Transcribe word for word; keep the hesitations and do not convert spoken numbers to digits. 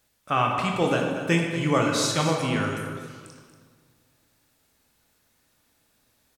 uh, people that think you are the scum of the earth.